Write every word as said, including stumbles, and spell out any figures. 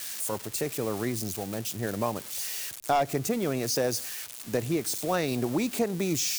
for particular reasons we'll mention here in a moment. Uh, continuing, it says that he explained, we can be